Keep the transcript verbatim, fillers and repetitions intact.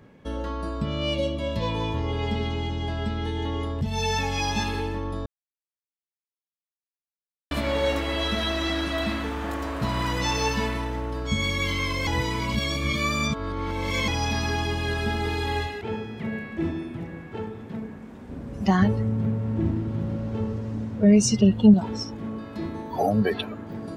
Dad, where is he taking us? Home, beta.